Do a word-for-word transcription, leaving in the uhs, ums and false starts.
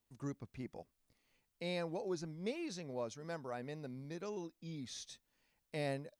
group of people. And what was amazing was, remember, I'm in the Middle East, and